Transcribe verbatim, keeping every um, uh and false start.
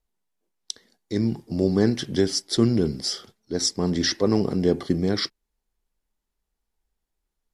Im Moment des Zündens lässt man die Spannung an der Primärspule